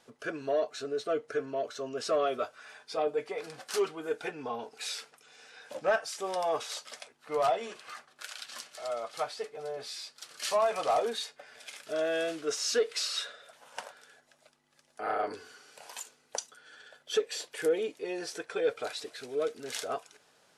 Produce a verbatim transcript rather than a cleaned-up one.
the pin marks, and there's no pin marks on this either, so they're getting good with their pin marks. That's the last grey uh, plastic, and there's five of those, and the six um, sixth tree is the clear plastic. So we'll open this up.